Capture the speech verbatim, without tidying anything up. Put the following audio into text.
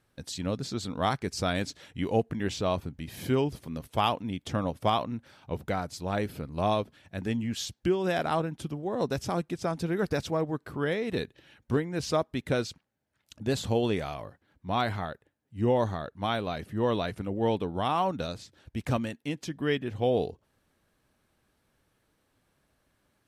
It's, you know, this isn't rocket science. You open yourself and be filled from the fountain, eternal fountain of God's life and love, and then you spill that out into the world. That's how it gets onto the earth. That's why we're created. Bring this up because this holy hour, my heart, your heart, my life, your life, and the world around us become an integrated whole.